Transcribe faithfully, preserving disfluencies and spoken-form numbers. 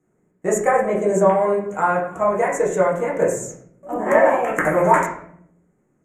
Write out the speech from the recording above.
This guy's making his own uh, public access show on campus. Oh, nice. I've been watching.